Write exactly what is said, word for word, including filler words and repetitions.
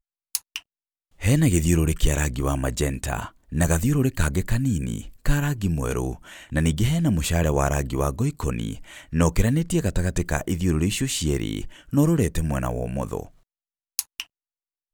Hena gĩthiũrũrĩ kĩa rangi wa magenta na gathiũrũrĩ kangĩ kanini ka rangi mwerũ, na ningĩ hena mũshale wa rangi wa ngoikoni na ũkeranĩtie gatagatĩ ka ithiũrũrĩ icio cierĩ na ũrorete mwena wa ũmotho.